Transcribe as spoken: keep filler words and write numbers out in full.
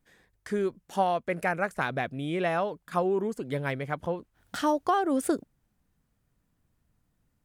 คือพอเป็นการรักษาแบบนี้แล้วเขารู้สึกยังไงไหมครับเขาเขาก็รู้สึก